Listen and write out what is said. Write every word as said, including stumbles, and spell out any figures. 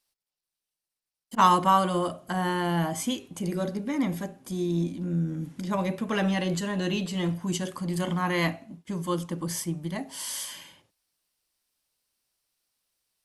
Ciao Paolo, Eh, sì, ti ricordi bene, infatti mh, diciamo che è proprio la mia regione d'origine in cui cerco di tornare più volte possibile.